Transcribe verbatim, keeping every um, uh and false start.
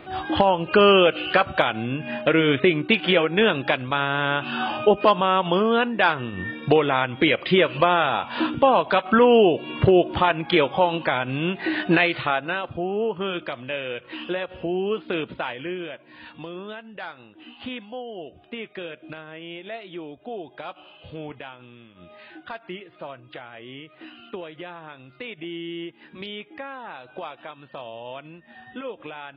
ห้องเกิดกับกันหรือสิ่งที่เกี่ยวเนื่องกันมาอุปมาเหมือนดังโบราณเปรียบเทียบว่าพ่อกับลูกผูกพันเกี่ยวข้องกันในฐานะผู้ฮือกำเนิดและผู้สืบสายเลือดเหมือนดังขี้มูกที่เกิดในและอยู่กู้กับหูดังคติสอนใจตัวอย่างที่ดีมีก้ากว่ากำสอนลูกหลาน